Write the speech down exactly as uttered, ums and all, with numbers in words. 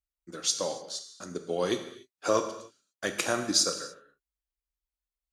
in their stalls, and the boy helped a candy seller.